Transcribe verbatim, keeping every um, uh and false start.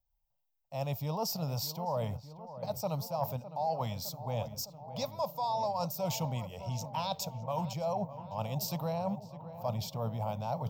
And if you listen to this story, Betson himself in always wins. Give him a follow on social media. He's at Mojo on Instagram. Funny story behind that, which